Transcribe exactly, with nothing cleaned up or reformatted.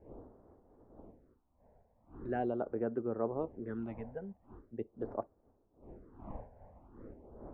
لا لا لا، بجد جربها جامدة جدا. بت... بتقطع